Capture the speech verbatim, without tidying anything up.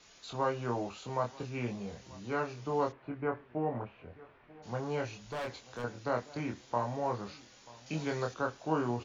свое усмотрение. Я жду от тебя помощи. Мне ждать, когда ты поможешь, или на какое